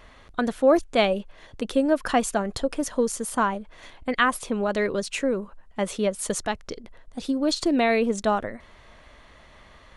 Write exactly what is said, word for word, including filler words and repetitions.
On the fourth day, the king of Khaistan took his host aside and asked him whether it was true, as he had suspected, that he wished to marry his daughter.